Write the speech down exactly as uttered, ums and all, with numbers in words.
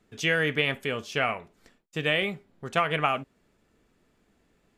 Jerry Banfield Show. Today, we're talking about